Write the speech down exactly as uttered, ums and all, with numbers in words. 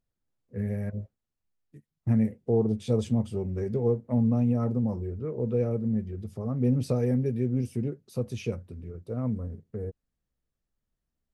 E, Hani orada çalışmak zorundaydı. O, ondan yardım alıyordu. O da yardım ediyordu falan. Benim sayemde diyor bir sürü satış yaptı diyor. Tamam mı?